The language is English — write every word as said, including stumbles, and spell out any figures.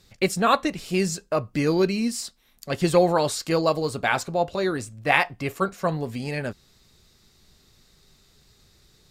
It's not that his abilities, like his overall skill level as a basketball player, is that different from LaVine and a